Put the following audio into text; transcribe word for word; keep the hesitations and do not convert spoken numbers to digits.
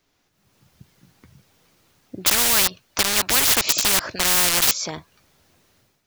джой ты мне больше всех нравишься